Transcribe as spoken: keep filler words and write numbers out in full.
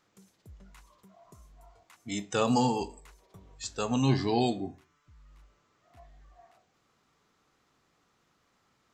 E tamo, estamos no jogo.